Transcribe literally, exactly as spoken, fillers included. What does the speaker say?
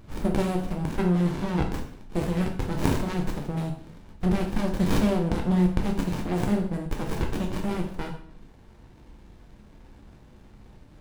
today from from my heart with the utmost sight of me, and I felt ashamed at my precious resemblance of the sick rifle.